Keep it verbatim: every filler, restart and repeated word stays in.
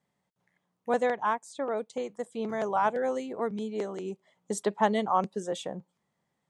Whether it acts to rotate the femur laterally or medially is dependent on position.